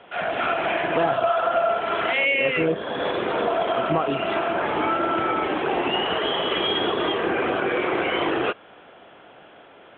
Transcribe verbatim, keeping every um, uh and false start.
There. There, Chris. It's Matty.